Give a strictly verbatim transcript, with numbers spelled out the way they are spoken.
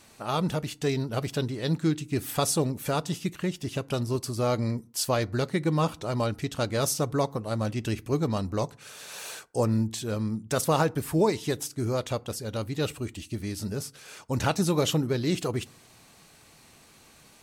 Abend habe ich den, habe ich dann die endgültige Fassung fertig gekriegt. Ich habe dann sozusagen zwei Blöcke gemacht, einmal einen Petra Gerster Block und einmal einen Dietrich Brüggemann Block. Und ähm, das war halt, bevor ich jetzt gehört habe, dass er da widersprüchlich gewesen ist, und hatte sogar schon überlegt, ob ich